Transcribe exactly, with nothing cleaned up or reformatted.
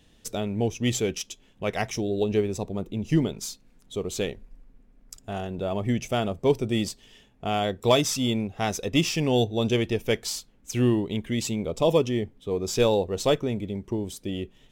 and most researched like actual longevity supplement in humans, so to say. And I'm a huge fan of both of these. Uh, glycine has additional longevity effects through increasing autophagy, so the cell recycling. It improves the